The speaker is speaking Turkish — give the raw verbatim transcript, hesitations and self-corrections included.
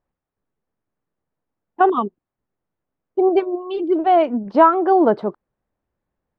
Tamam. Şimdi mid ve jungle da çok